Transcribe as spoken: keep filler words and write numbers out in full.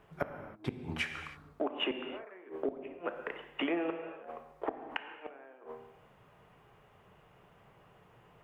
птенчик. У Чекары очень сильно